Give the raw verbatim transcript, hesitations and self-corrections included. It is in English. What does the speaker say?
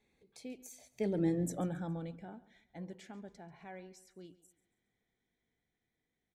Toots Thielemans on harmonica, and the trumpeter Harry Sweets.